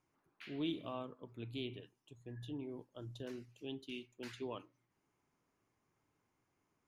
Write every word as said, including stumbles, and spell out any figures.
We are obligated to continue until twenty twenty-one.